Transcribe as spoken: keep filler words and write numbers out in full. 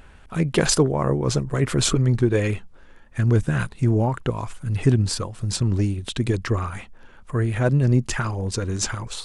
I guess the water wasn't right for swimming today." And with that he walked off and hid himself in some leaves to get dry, for he hadn't any towels at his house.